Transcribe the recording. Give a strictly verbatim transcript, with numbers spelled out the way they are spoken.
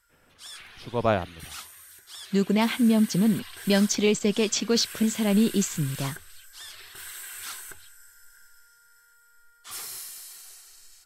죽어봐야 합니다. 누구나 한 명쯤은 명치를 세게 치고 싶은 사람이 있습니다.